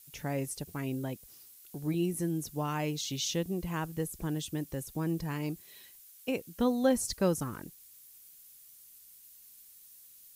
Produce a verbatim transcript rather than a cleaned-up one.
tries to find like reasons why she shouldn't have this punishment this one time. It, the list goes on.